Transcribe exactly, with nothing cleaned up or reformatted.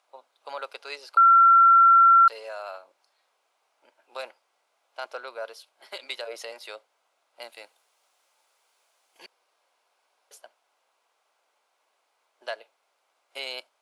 como lo que tú dices, sea, bueno, tantos lugares, Villavicencio, en fin. Está. Dale. Eh,